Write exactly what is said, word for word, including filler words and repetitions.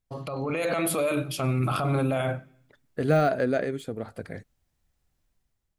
طب وليه كام سؤال عشان اخمن اللاعب؟ لا لا يا باشا، براحتك عادي.